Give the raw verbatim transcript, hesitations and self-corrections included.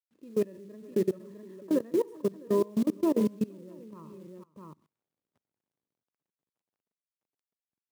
Figurati, tranquillo. Allora, io ascolto molto R and B in realtà.